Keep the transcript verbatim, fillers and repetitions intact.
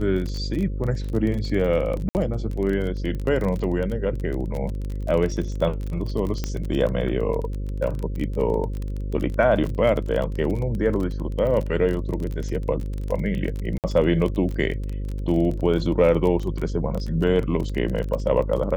Pues sí, fue una experiencia buena, se podría decir, pero no te voy a negar que uno a veces estando solo se sentía medio, ya un poquito solitario en parte, aunque uno un día lo disfrutaba, pero hay otro que te hacía falta tu familia, y más sabiendo tú que tú puedes durar dos o tres semanas sin verlos, que me pasaba cada